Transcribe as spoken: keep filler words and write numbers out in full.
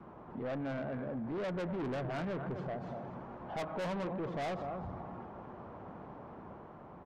لأن الدية بديلة عن القصاص، حقهم القصاص